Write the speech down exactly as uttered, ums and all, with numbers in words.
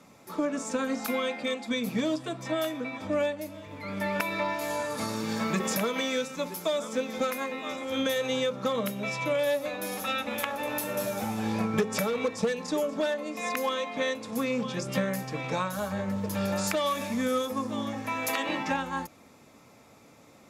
Criticize, why can't we use the time and pray? The time we used to fuss and fight, many have gone astray. The time we tend to waste, why can't we just turn to God? So you and I